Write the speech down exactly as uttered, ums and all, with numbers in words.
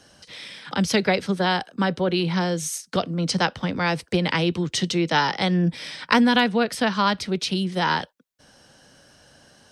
I'm so grateful that my body has gotten me to that point where I've been able to do that and and that I've worked so hard to achieve that.